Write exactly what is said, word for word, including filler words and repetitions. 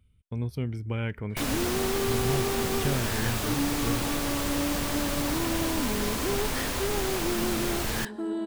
Ondan sonra biz bayağı konuştuk.